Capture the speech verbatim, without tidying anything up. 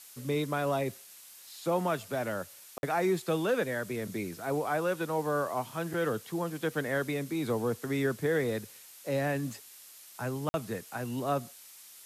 made my life so much better. Like, I used to live in Airbnbs. I, I lived in over one hundred or two hundred different Airbnbs over a three-year period, and I loved it. I loved